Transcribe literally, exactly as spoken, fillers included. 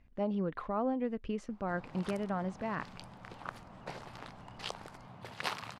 Then he would crawl under the piece of bark and get it on his back.